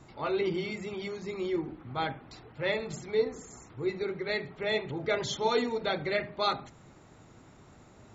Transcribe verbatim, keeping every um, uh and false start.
Only he is using you. But friends means, who is your great friend, who can show you the great path.